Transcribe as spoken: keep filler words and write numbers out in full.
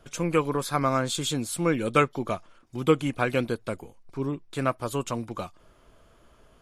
총격으로 사망한 시신 이십팔 구가 무더기 발견됐다고 부르키나파소 정부가